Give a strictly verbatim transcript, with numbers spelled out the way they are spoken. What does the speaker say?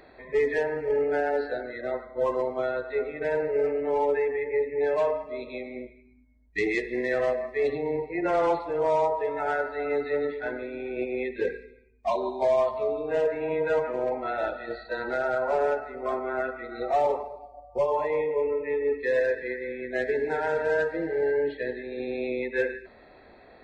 يخرج الناس من الظلمات إلى النور بإذن ربهم بإذن ربهم إلى صراط العزيز الحميد الله الذي له ما في السماوات وما في الأرض وويل للكافرين من عذاب شديد.